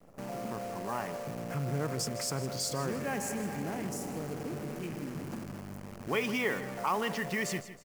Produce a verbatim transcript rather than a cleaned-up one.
For polite. I'm nervous and excited to start. You guys seem nice, but I think we gave you... Wait here. I'll introduce you to...